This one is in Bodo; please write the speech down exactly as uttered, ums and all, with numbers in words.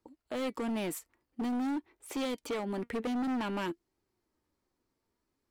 ओइ गनेश, नोङो सि आइ टि आव मोनफैबायमोन नामा?